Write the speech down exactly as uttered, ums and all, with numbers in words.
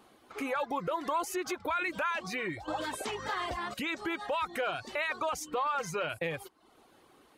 Que algodão doce de qualidade. Que pipoca é gostosa. É